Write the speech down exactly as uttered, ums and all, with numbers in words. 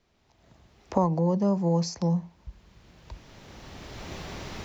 погода в осло